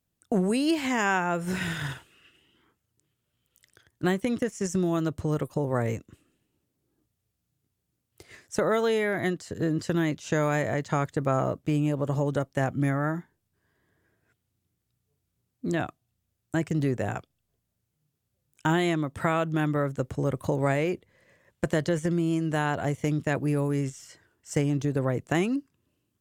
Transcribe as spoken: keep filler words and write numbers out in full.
we have, and I think this is more on the political right. So earlier in, t- in tonight's show, I, I talked about being able to hold up that mirror. No, I can do that. I am a proud member of the political right, but that doesn't mean that I think that we always say and do the right thing.